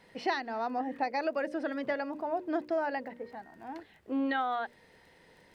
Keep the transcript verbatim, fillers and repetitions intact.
Ya no, vamos a destacarlo, por eso solamente hablamos con vos. No todos hablan castellano, ¿no? No.